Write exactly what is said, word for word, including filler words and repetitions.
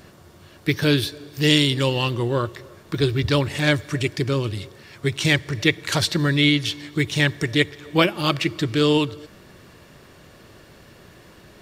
because they no longer work, because we don't have predictability. We can't predict customer needs. We can't predict what object to build.